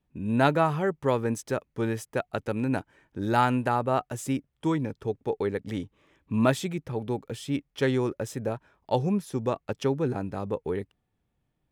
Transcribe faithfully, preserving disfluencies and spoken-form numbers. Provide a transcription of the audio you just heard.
ꯅꯒꯍꯔ ꯄ꯭ꯔꯣꯚꯤꯟꯁꯇ ꯄꯨꯂꯤꯁꯇ ꯑꯇꯝꯅꯅ ꯂꯥꯟꯗꯥꯕ ꯑꯁꯤ ꯇꯣꯏꯅ ꯊꯣꯛꯄ ꯑꯣꯏꯔꯛꯂꯤ꯫ ꯃꯁꯤꯒꯤ ꯊꯧꯗꯣꯛ ꯑꯁꯤ ꯆꯌꯣꯜ ꯑꯁꯤꯗ ꯑꯍꯨꯝꯁꯨꯕ ꯑꯆꯧꯕ ꯂꯥꯟꯗꯥꯕ ꯑꯣꯏꯔꯛ